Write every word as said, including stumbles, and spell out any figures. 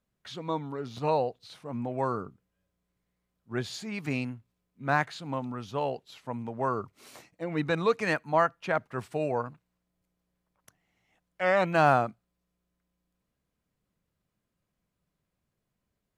maximum results from the Word. Receiving maximum results from the Word. And we've been looking at Mark chapter four. And uh,